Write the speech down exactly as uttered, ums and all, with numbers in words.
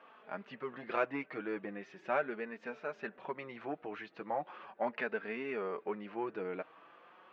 un petit peu plus gradé que le B N S S A. Le B N S S A, c'est le premier niveau pour justement encadrer euh, au niveau de la